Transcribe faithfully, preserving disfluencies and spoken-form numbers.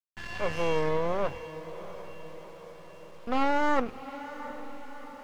โอ้โหนอน